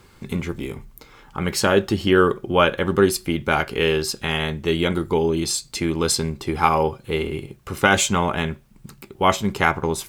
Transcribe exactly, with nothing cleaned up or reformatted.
interview. I'm excited to hear what everybody's feedback is and the younger goalies to listen to how a professional and Washington Capitals